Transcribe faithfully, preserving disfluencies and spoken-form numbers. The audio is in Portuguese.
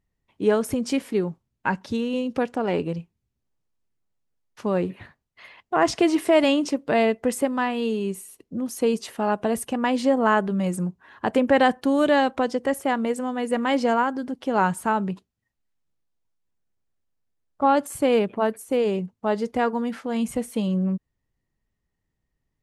E eu senti frio aqui em Porto Alegre. Foi. Eu acho que é diferente, é, por ser mais, não sei te falar, parece que é mais gelado mesmo. A temperatura pode até ser a mesma, mas é mais gelado do que lá, sabe? Pode ser, pode ser, pode ter alguma influência sim.